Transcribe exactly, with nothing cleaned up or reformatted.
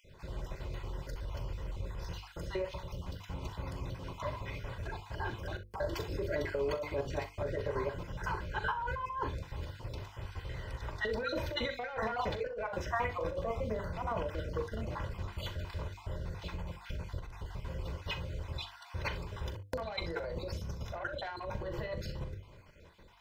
I will figure out how to do that cycle, but I think it's how it's doing that. How do I do it? Just start down with it.